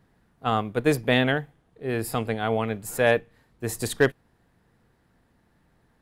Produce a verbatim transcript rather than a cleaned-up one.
Um, but this banner is something I wanted to set. This description